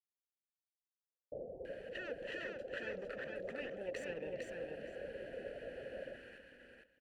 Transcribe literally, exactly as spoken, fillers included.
Greatly excited.